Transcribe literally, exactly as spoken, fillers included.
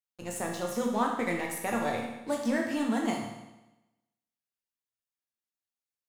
essentials you'll want for your next getaway, like European linen.